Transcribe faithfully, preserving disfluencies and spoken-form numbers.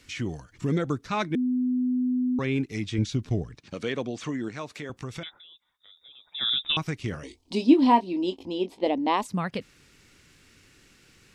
Sure. Remember, cognitive brain aging support. Available through your healthcare professional. Apothecary. Do you have unique needs that a mass market